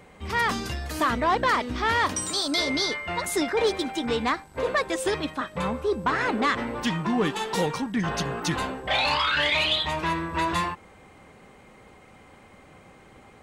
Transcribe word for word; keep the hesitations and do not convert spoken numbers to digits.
ค่ะสามร้อยบาทค่ะนี่นี่นี่หนังสือเขาดีจริงๆเลยนะคิดว่าจะซื้อไปฝากน้องที่บ้านน่ะจริงด้วยของเขาดีจริงๆ